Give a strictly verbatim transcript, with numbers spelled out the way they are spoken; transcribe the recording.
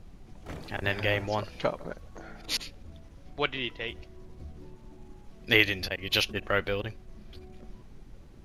And then game one. What did he take? He didn't take, he just did pro building.